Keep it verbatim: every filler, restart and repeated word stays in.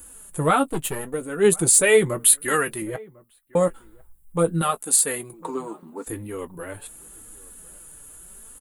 Throughout the chamber there is the same obscurity, or, but not the same gloom within your breast.